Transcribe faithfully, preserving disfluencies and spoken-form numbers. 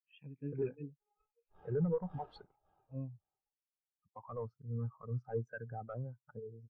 مش حاجه تانية بعملها. اللي انا بروح مفصل. اه فخلاص انا خلاص عايز ارجع بقى، عايز